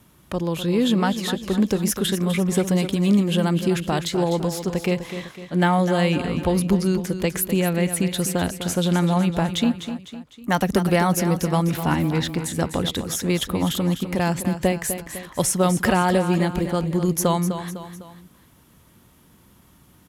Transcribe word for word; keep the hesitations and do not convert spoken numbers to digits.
podloží, že Matišek, poďme to vyskúšať, možno by sa to nejakým iným ženám tiež páčilo, lebo sú to také naozaj povzbudzujúce texty a veci, čo sa, čo sa ženám veľmi páči. A takto k Vianocom je to veľmi fajn, vieš, keď si zapálíš takú sviečku, máš tam nejaký krásny text o svojom kráľovi, napríklad budúcom.